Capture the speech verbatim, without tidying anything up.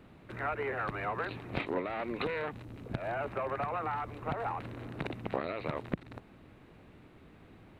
How do you hear me, over? Well, loud and clear. Yes, over dollar, loud and clear out. Well, that's out.